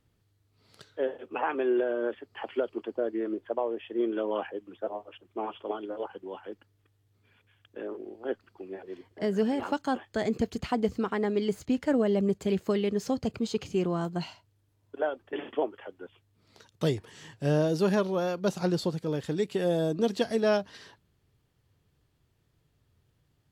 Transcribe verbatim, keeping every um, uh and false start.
هعمل ست حفلات متتالية من سبعة وعشرين لواحد، من سبعة وعشرين اثناشر طبعا لواحد واحد، وهيك بتكون يعني. زهير فقط أنت بتتحدث معنا من السبيكر ولا من التليفون؟ لأنه صوتك مش كثير واضح. لا بالتليفون بتحدث. طيب آه زهير بس علي صوتك الله يخليك. آه نرجع إلى